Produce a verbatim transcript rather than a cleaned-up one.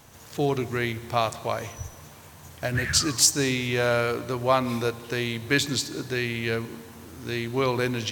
four-degree pathway, and it's it's the uh, the one that the business the uh, the World Energy